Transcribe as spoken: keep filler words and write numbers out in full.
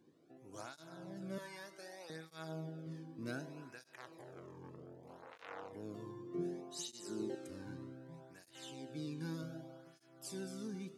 와너야 대와なんだか静かな日々が続い